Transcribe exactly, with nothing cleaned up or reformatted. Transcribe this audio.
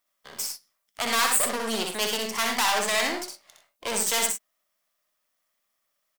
And that's a belief. Making ten thousand is just